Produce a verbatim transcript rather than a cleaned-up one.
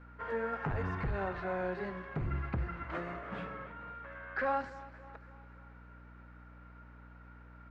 Through ice covered in ink and bleach. Cross